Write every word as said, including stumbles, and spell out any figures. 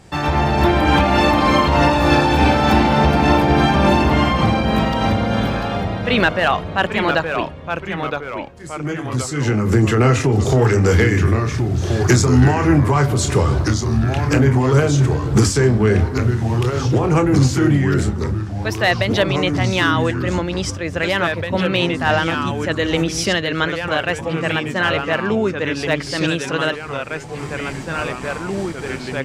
Prima però, partiamo Prima da però, qui. Partiamo da qui. The decision of the International Court in The Hague is a modern Dreyfus trial, and it will end the same way. one hundred thirty years ago. Questo è Benjamin Netanyahu, il primo ministro israeliano, che commenta la notizia dell'emissione del mandato d'arresto internazionale per lui, per il suo ex ministro della